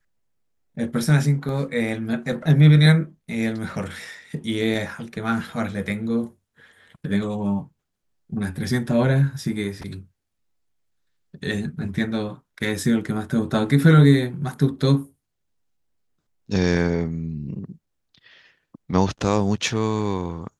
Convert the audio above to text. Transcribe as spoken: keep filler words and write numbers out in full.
El Persona cinco, eh, el me- eh, en mi opinión, es el mejor. Y es al que más horas le tengo. Le tengo como unas trescientas horas, así que sí, eh, entiendo que ha sido el que más te ha gustado. ¿Qué fue lo que más te gustó? Eh, Me ha gustado mucho.